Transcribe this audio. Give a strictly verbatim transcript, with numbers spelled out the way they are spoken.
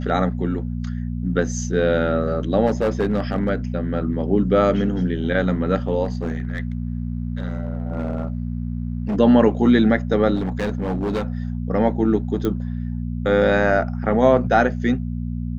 في العالم كله. بس آه، اللهم صل على سيدنا محمد، لما المغول بقى منهم لله لما دخلوا اصلا هناك آه، دمروا كل المكتبة اللي ما كانت موجودة ورموا كل الكتب. آه، رموها انت عارف فين؟